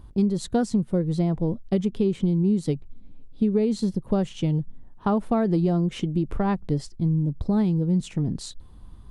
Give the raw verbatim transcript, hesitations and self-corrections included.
In discussing, for example, education in music, he raises the question how far the young should be practiced in the playing of instruments.